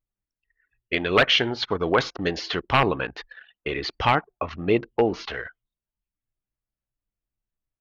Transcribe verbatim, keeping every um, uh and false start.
In elections for the Westminster Parliament, it is part of Mid Ulster.